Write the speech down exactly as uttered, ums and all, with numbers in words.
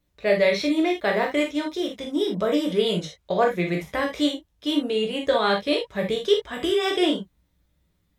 प्रदर्शनी में कलाकृतियों की इतनी बड़ी रेंज और विविधता थी कि मेरी तो आँखें फटी की फटी रह गईं।